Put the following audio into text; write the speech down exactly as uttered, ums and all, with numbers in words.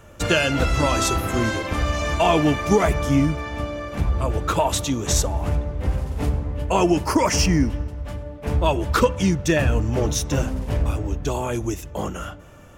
Stand the price of freedom. I will break you. I will cast you aside. I will crush you. I will cut you down, monster. I will die with honor.